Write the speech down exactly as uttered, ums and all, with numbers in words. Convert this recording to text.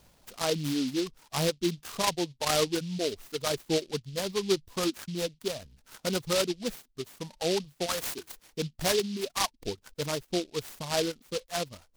I knew you, I have been troubled by a remorse that I thought would never reproach me again, and have heard whispers from old voices, impelling me upward, that I thought were silent for ever.